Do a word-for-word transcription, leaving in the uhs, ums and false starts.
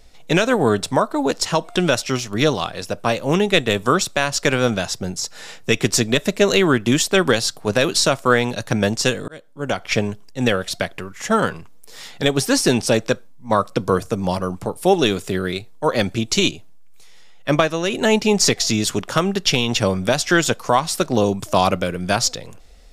In other words, Markowitz helped investors realize that by owning a diverse basket of investments, they could significantly reduce their risk without suffering a commensurate reduction in their expected return. And it was this insight that marked the birth of modern portfolio theory, or M P T. And by the late nineteen sixties would come to change how investors across the globe thought about investing.